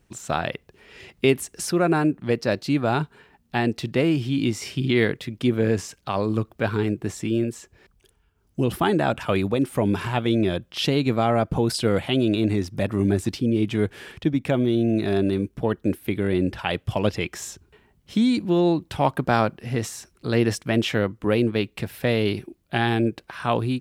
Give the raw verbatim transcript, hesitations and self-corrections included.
side. It's Suranand Vechajiva, and today he is here to give us a look behind the scenes. We'll find out how he went from having a Che Guevara poster hanging in his bedroom as a teenager to becoming an important figure in Thai politics. He will talk about his latest venture, Brainwave Cafe, and how he